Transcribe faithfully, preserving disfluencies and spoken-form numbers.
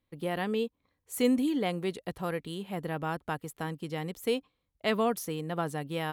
گیارہ میں Sindhi language authority Hyderabad Pakistan کی جانب سے ایوارڈ سے نوازا گیا ۔